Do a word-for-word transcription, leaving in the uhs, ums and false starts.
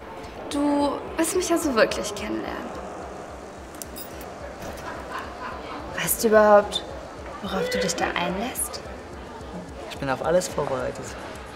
Du willst mich also wirklich kennenlernen. Weißt du überhaupt, worauf du dich da einlässt? Ich bin auf alles vorbereitet.